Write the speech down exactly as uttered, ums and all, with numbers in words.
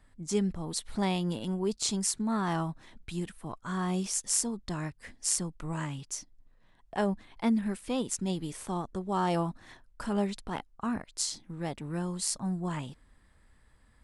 dimples playing in witching smile, beautiful eyes, so dark, so bright. Oh, and her face may be thought the while, colored by art, red rose on white.